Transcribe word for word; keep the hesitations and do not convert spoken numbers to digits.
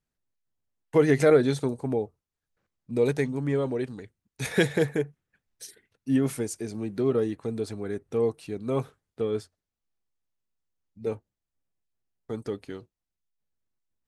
Porque claro, ellos son como, no le tengo miedo a morirme. Y uf, es, es muy duro ahí cuando se muere Tokio, no, todos, no, con Tokio.